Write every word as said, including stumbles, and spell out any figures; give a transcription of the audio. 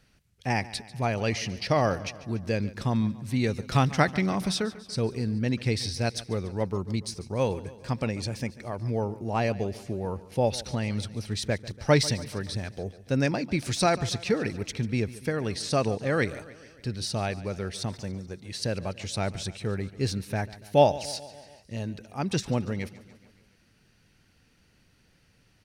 Act violation charge would then come via the contracting officer. So in many cases, that's where the rubber meets the road. Companies, I think, are more liable for false claims with respect to pricing, for example, than they might be for cybersecurity, which can be a fairly subtle area to decide whether something that you said about your cybersecurity is in fact false. And I'm just wondering if